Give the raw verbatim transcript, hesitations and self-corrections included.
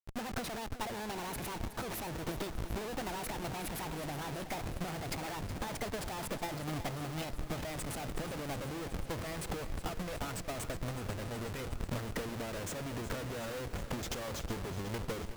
बहुत खुश होगा और उन्होंने नवाज के साथ खूब सेल्फी की। लोगों को नवाज का अपने फैंस के साथ ये व्यवहार देखकर बहुत अच्छा लगा। आजकल तो स्टार्स के साथ जमीन पर नहीं है, वो फैंस के साथ फोटो लेना के लिए वो फैंस को अपने आसपास तक नहीं पकड़ने देते। वहीं कई बार ऐसा भी देखा गया है कि स्टार्स फोटो लेने पर